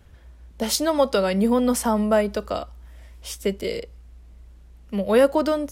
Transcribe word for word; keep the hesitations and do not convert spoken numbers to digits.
だしの素が日本のさんばいとかしてて、もう親子丼